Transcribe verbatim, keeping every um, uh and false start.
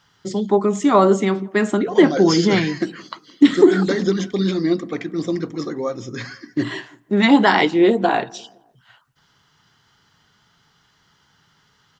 Eu sou um pouco ansiosa, assim, eu fico pensando, e o Não, depois, mas gente? você tem dez anos de planejamento, pra que pensar no depois agora? Você Verdade, verdade.